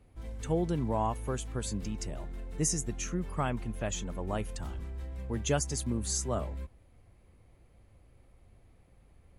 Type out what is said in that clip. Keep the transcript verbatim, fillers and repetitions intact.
Told in raw, first-person detail, this is the true crime confession of a lifetime, where justice moves slow,